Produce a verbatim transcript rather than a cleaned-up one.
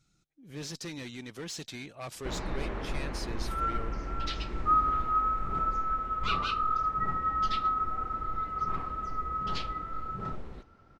Visiting a university offers great chances for your